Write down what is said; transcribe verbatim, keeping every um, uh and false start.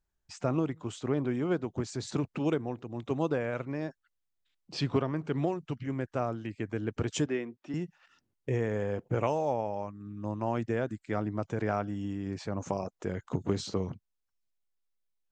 stanno ricostruendo. Io vedo queste strutture molto molto moderne, sicuramente molto più metalliche delle precedenti, eh, però non ho idea di quali materiali siano fatte, ecco questo.